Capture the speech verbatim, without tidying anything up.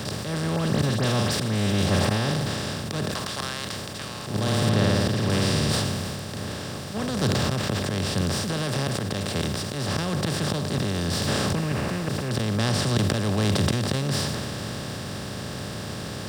everyone in the DevOps community have had, but clients don't like their situations. One of the top frustrations that I've had for decades is how difficult it is when we think that there's a massively better way to do things